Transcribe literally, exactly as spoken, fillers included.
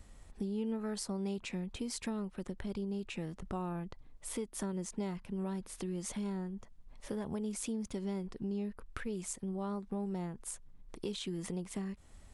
The universal nature, too strong for the petty nature of the bard, sits on his neck and writes through his hand, so that when he seems to vent mere caprice and wild romance, the issue is inexact.